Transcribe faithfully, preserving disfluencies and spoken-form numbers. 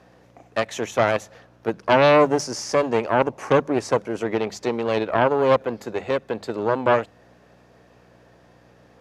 exercise, but all this is sending, all the proprioceptors are getting stimulated all the way up into the hip, into the lumbar